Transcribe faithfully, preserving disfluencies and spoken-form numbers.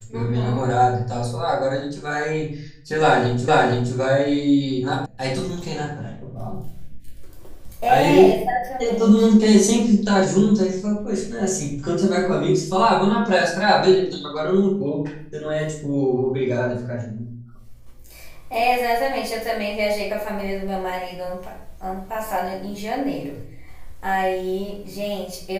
eu e minha namorada e tal, falou, ah, agora a gente vai, sei lá, a gente, lá, a gente vai na... Aí todo mundo quer ir na praia. Eu falo. É, Aí é, todo exatamente. mundo quer sempre estar junto, aí você fala, poxa, não é assim. Quando você vai com amigos, você fala, ah, vou na praia. Os caras, ah, beleza, agora eu não vou. Você não é, tipo, obrigado a ficar junto. É, exatamente. Eu também viajei com a família do meu marido ano, pa- ano passado, em janeiro. Aí, gente,